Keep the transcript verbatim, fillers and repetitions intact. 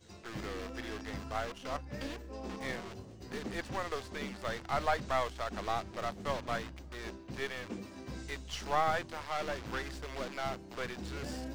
through the video game BioShock. And it, it's one of those things, like, I like BioShock a lot, but I felt like it didn't, it tried to highlight race and whatnot, but it just,